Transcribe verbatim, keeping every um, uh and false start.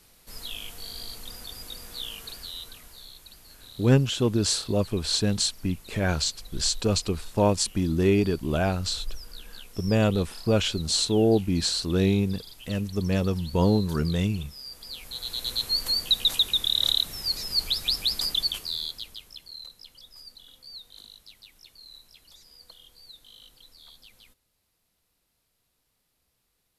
When shall this slough of sense be cast, this dust of thoughts be laid at last, the man of flesh and soul be slain, and the man of bone remain?